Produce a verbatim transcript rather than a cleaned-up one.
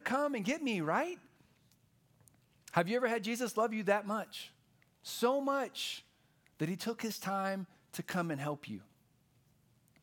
come and get me, right? Have you ever had Jesus love you that much? So much that he took his time to come and help you.